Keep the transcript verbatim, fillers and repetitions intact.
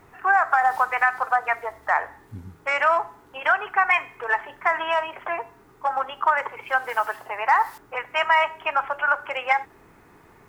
prueba para condenar por daño ambiental. Uh-huh. Pero, irónicamente, la Fiscalía dice, comunico decisión de no perseverar. El tema es que nosotros los querellantes